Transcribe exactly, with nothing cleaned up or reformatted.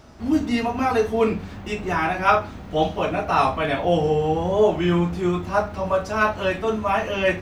อุ้ยดีมากๆเลยคุณอีกอย่างนะครับผมเปิดหน้าต่างไปเนี่ยโอ้โหวิวทิวทัศน์ธรรมชาติเอ่ยต้นไม้เอ่ย